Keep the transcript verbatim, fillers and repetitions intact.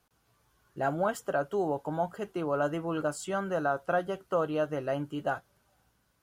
La muestra tuvo como objetivo la divulgación de la trayectoria de la entidad.